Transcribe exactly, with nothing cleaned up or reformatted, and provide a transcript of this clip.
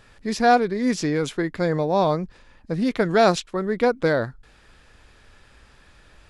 He's had it easy as we came along, and he can rest when we get there."